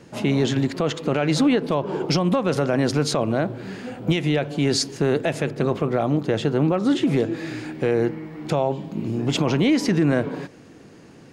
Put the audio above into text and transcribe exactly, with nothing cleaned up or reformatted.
Jeżeli ktoś, kto realizuje to rządowe zadanie zlecone, nie wie, jaki jest efekt tego programu, to ja się temu bardzo dziwię. To być może nie jest jedyne